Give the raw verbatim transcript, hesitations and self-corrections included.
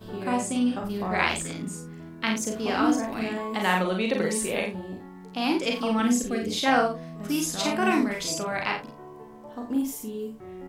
Here Crossing New Horizons. I'm Sophia Osborne. And I'm Olivia DeBercier. And if you want to support the show, please check out our merch store at Help Me See